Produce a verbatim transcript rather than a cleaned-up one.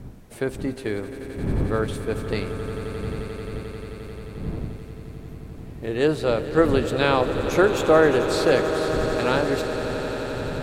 fifty-two, verse fifteen. It is a privilege now. The church started at six, and I understand